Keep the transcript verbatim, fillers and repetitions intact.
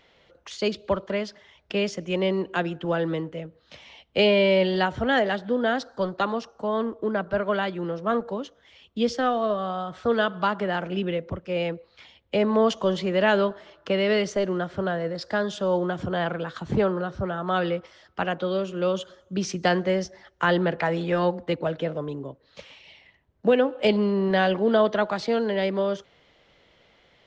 seis por tres que se tienen habitualmente. En la zona de las dunas contamos con una pérgola y unos bancos y esa zona va a quedar libre porque hemos considerado que debe de ser una zona de descanso, una zona de relajación, una zona amable para todos los visitantes al mercadillo de cualquier domingo. Bueno, en alguna otra ocasión hemos